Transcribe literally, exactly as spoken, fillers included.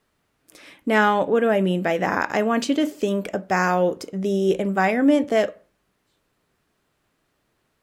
Now, what do I mean by that? I want you to think about the environment that